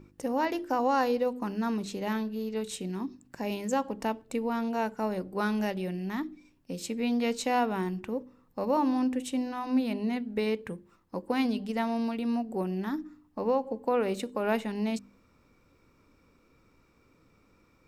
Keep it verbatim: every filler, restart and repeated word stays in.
Tewali kawaayiro konna mu kirangiriro kino kayinza kutaputtibwa ng'akawa eggwanga lyonna, ekibinja ky'abantu oba omuntu kinnoomu yenna ebbeetu okwenyigira mu mulimu gwonna oba okukola ekikolwa kyonna